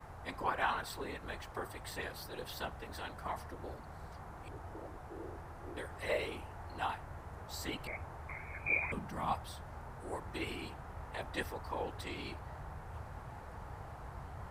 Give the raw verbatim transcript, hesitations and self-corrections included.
And quite honestly, it makes perfect sense that if something's uncomfortable, they're A, not seeking drops, or B, have difficulty